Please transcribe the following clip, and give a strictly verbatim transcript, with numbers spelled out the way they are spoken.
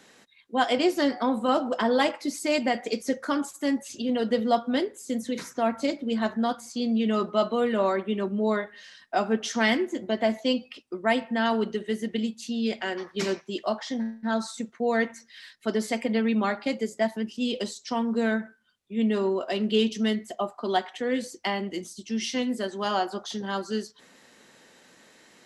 Well, it is an en vogue. I like to say that it's a constant, you know, development since we've started. We have not seen, you know, a bubble or, you know, more of a trend. But I think right now with the visibility and, you know, the auction house support for the secondary market, there's definitely a stronger, you know, engagement of collectors and institutions as well as auction houses